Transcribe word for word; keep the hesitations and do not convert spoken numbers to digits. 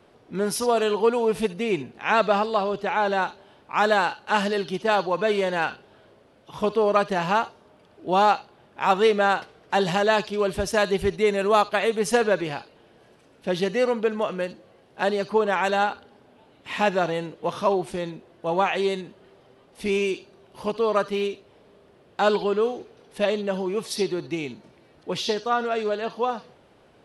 من صور الغلو في الدين عابها الله تعالى على أهل الكتاب وبين خطورتها وعظيم الهلاك والفساد في الدين الواقع بسببها، فجدير بالمؤمن أن يكون على حذر وخوف ووعي في خطورة الغلو، فإنه يفسد الدين. والشيطان أيها الإخوة